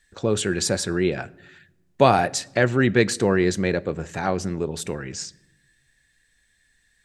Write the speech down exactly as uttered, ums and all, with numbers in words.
closer to Caesarea. But every big story is made up of a thousand little stories.